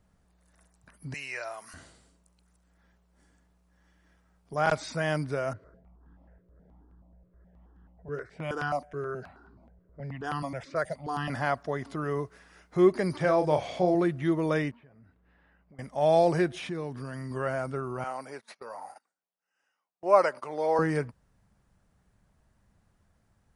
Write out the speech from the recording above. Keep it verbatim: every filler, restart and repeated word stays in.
The um, last stanza, where it said after, when you're down on the second line halfway through, who can tell the holy jubilation when all his children gather around his throne? What a glorious